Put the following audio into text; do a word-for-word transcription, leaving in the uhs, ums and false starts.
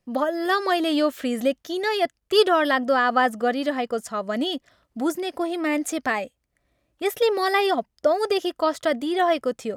बल्ल मैले यो फ्रिजले किन यति डरलाग्दो आवाज गरिरहेको छ भनी बुझ्ने कोही मान्छे पाएँ। यसले मलाई हप्तौँदेखि कष्ट दिइरहेको थियो!